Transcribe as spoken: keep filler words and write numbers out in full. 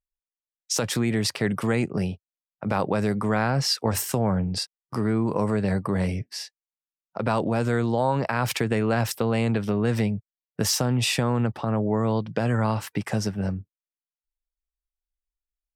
Such leaders cared greatly about whether grass or thorns grew over their graves, about whether long after they left the land of the living, the sun shone upon a world better off because of them.